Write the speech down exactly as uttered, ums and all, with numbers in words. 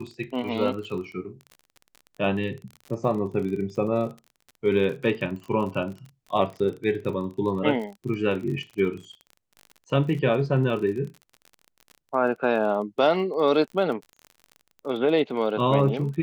stack projelerde çalışıyorum. Yani nasıl anlatabilirim sana, böyle backend, frontend artı veri tabanı kullanarak Hı. projeler geliştiriyoruz. Sen peki abi, sen neredeydin? Harika ya. Ben öğretmenim. Özel eğitim Aa öğretmeniyim. çok